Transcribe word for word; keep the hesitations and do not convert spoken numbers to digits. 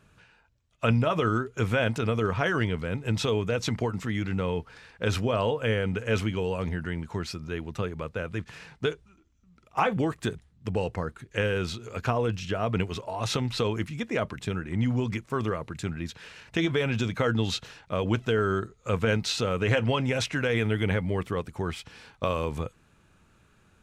another event, another hiring event. And so that's important for you to know as well. And as we go along here during the course of the day, we'll tell you about that. They've, the, I worked at the ballpark as a college job, and it was awesome. So if you get the opportunity, and you will get further opportunities, take advantage of the Cardinals uh, with their events. Uh, they had one yesterday, and they're going to have more throughout the course of